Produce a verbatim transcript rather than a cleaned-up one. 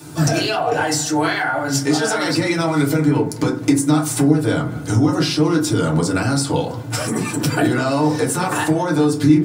Deal, I swear, I was... It's just like, I can't, you know, want to offend people, but it's not for them. Whoever showed it to them was an asshole. You know? It's not for those people.